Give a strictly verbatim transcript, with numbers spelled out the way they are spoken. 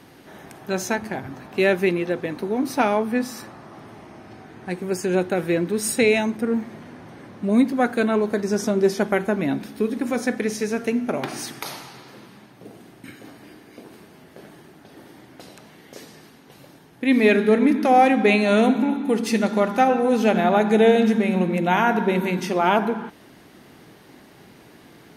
da sacada, que é a Avenida Bento Gonçalves. Aqui você já tá vendo o centro. Muito bacana a localização deste apartamento. Tudo que você precisa tem próximo. Primeiro dormitório, bem amplo, cortina corta-luz, janela grande, bem iluminado, bem ventilado.